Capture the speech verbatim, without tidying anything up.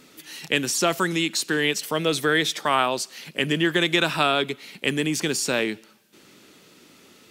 and the suffering that he experienced from those various trials, and then you're going to get a hug, and then he's going to say,